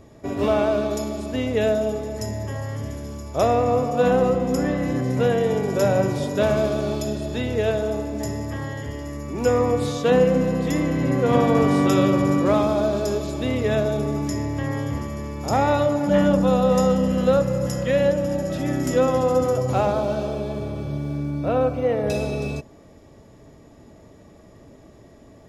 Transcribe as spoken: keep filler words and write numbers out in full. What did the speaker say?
Lies the end of everything that stands the end. No safety or surprise the end. I'll never look into your eyes again.